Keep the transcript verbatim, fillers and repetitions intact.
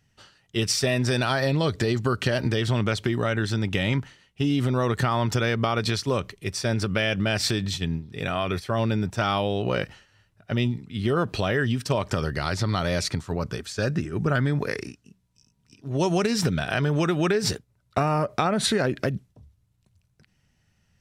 It sends and I and look, Dave Burkett, and Dave's one of the best beat writers in the game. He even wrote a column today about it. Just look, it sends a bad message, and you know they're throwing in the towel. I mean, you're a player. You've talked to other guys. I'm not asking for what they've said to you, but I mean, what what is the matter? I mean, what what is it? Uh, honestly, I, I